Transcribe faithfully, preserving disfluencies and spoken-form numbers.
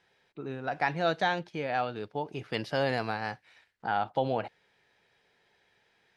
หรือการที่เราจ้าง เค โอ แอล หรือพวก Influencer เนี่ยมาอ่าโปรโมท